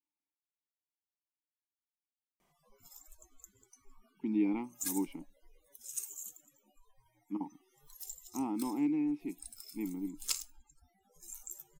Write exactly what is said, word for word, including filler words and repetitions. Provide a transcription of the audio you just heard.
Quindi era la voce? No. Ah, no, eh, ne, sì. Dimmi, dimmi.